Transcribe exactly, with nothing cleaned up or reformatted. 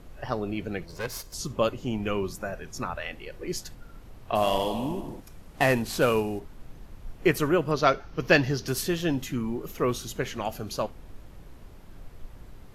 Helen even exists, but he knows that it's not Andy, at least. Um, and so it's a real puzzle out, but then his decision to throw suspicion off himself